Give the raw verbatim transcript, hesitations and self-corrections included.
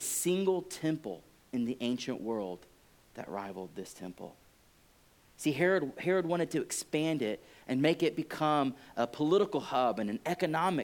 single temple in the ancient world that rivaled this temple. See, Herod, Herod wanted to expand it and make it become a political hub and an economic